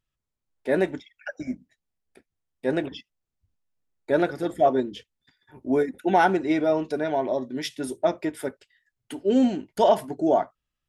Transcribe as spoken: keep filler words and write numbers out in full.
كانك بتشيل حديد. كانك بتشيل كانك هترفع بنج. وتقوم عامل ايه بقى وانت نايم على الارض؟ مش تزقها بكتفك، تقوم تقف بكوعك.